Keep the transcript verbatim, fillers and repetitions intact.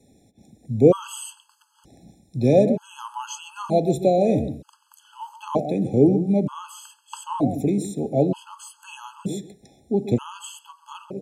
Bush der hadde stadet, at en haug med sandflis og all slags beharsk og trøst